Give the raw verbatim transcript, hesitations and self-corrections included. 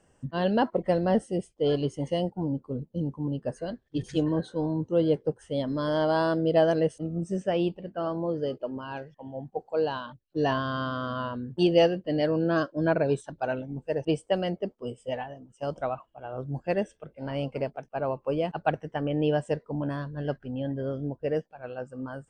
Alma, porque Alma es este, licenciada en, comunico- en comunicación. Hicimos un proyecto que se llamaba Miradales. Entonces ahí tratábamos de tomar como un poco la, la idea de tener una, una revista para las mujeres. Tristemente, pues era demasiado trabajo para dos mujeres porque nadie quería participar o apoyar. Aparte también iba a ser como nada más la opinión de dos mujeres, para las demás